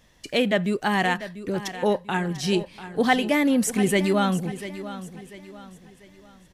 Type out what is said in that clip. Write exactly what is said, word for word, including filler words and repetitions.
a w r dot org. Uhali gani msikilizaji wangu?